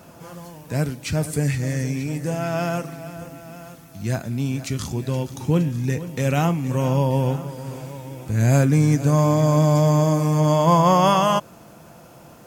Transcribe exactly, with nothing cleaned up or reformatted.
در کف حیدر، یعنی که خدا کل ارم را بلی داد.